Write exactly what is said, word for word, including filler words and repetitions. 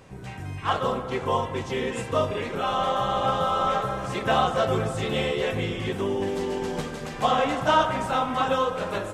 А Дон Кихот и через добрый край всегда за Дульсинеями идут. В поездах и самолетах